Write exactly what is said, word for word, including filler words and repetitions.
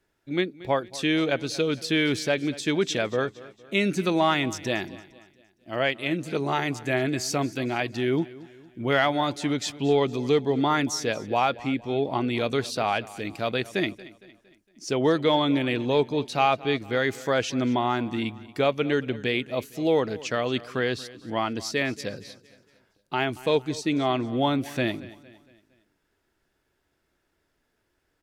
Segment, part two, episode two, segment two, whichever, Into the Lion's Den. All right, Into the Lion's Den is something I do where I want to explore the liberal mindset, why people on the other side think how they think. So we're going in a local topic, very fresh in the mind, the governor debate of Florida, Charlie Crist, Ron DeSantis. I am focusing on one thing.